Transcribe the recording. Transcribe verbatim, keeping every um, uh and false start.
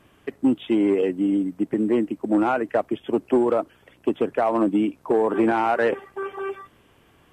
tecnici e di dipendenti comunali, capi struttura che cercavano di coordinare